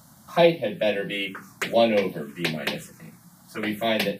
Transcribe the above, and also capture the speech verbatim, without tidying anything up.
height had better be one over b minus a. So we find that